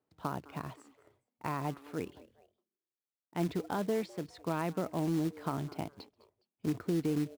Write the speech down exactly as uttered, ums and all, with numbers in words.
podcasts ad-free, and to other subscriber-only content, including